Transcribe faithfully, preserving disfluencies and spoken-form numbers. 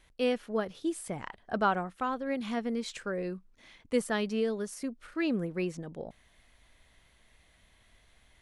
If what he said about our Father in heaven is true, this ideal is supremely reasonable.